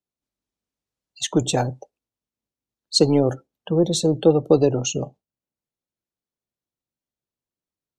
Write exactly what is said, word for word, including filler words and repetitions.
Escuchad. Señor, tú eres el Todopoderoso.